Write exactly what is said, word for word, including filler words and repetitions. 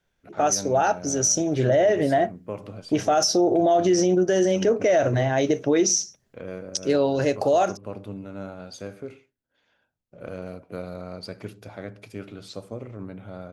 Passo o lápis assim de leve, né? E faço o moldezinho do desenho que eu quero, né? Aí depois eu recorto. برضو ان انا اسافر. آه، ب- ذاكرت حاجات كتير للسفر منها